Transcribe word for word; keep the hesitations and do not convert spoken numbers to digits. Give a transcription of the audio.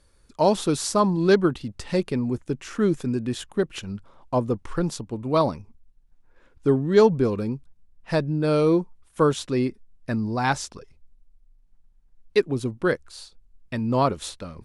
Also some liberty taken with the truth in the description of the principal dwelling. The real building had no firstly and lastly. It was of bricks and not of stone.